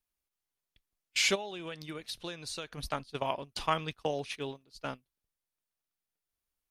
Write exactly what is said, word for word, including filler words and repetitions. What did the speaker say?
Surely when you explain the circumstances of our untimely call she'll understand.